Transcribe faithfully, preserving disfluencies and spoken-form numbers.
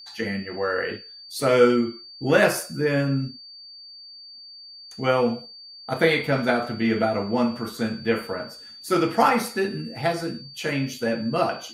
January. So less than, well, I think it comes out to be about a one percent difference. So the price didn't hasn't changed that much.